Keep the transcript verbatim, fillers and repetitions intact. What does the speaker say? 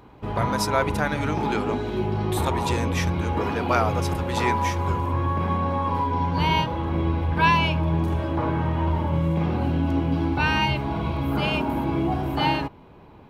Ben mesela bir tane ürün buluyorum. Tutabileceğini düşündüğüm, böyle bayağı da satabileceğini düşündüğüm. Left, right, five, six, seven.